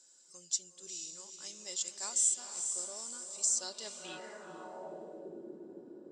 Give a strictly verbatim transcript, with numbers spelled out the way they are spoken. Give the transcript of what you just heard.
con cinturino ha invece cassa e corona fissate a vita.